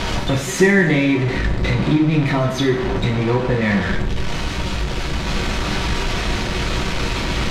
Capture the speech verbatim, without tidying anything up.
A serenade, an evening concert in the open air.